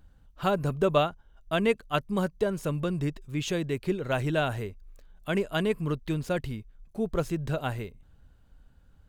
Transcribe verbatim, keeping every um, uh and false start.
हा धबधबा अनेक आत्महत्यांसंबंधित विषय देखील राहिला आहे आणि अनेक मृत्यूंसाठी कुप्रसिद्ध आहे.